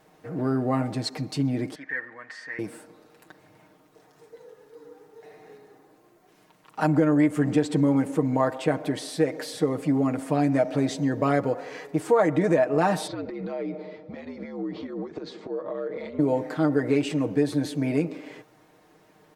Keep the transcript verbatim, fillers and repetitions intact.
We want to just continue to keep everyone safe. I'm going to read for just a moment from Mark chapter six, so if you want to find that place in your Bible. Before I do that, last Sunday night, many of you were here with us for our annual congregational business meeting.